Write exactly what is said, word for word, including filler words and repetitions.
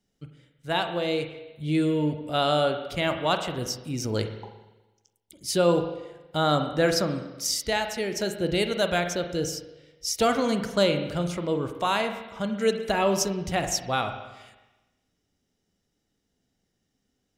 That way you uh, can't watch it as easily. So um, there's some stats here. It says the data that backs up this startling claim comes from over five hundred thousand tests. Wow.